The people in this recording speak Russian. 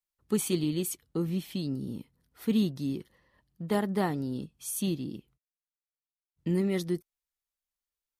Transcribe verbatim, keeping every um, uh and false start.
поселились в Вифинии, Фригии, Дардании, Сирии. Но между